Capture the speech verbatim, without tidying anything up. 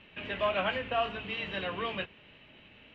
It's about one hundred thousand bees in a room.